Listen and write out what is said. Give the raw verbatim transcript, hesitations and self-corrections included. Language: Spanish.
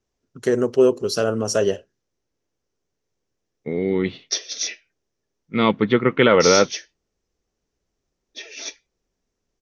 que no pudo cruzar al más allá. Uy. No, pues yo creo que la verdad,